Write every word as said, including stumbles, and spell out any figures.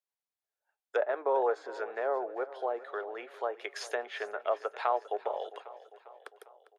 The embolus is a narrow whip-like or leaf-like extension of the palpal bulb.